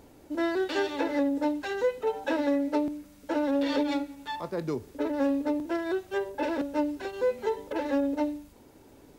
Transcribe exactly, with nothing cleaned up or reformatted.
Wat hij doet.